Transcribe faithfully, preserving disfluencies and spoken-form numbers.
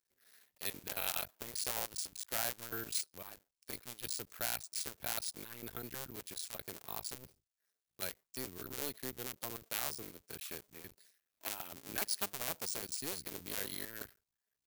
And uh, thanks to all the subscribers. Well, I think we just surpassed, surpassed nine hundred, which is fucking awesome. Like, dude, we're really creeping up on a thousand with this shit, dude. Um, next couple of episodes, too, is going to be our year